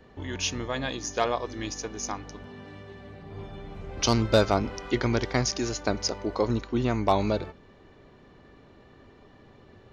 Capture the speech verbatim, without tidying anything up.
i utrzymywania ich z dala od miejsca desantu. John Bevan, jego amerykański zastępca, pułkownik William Baumer,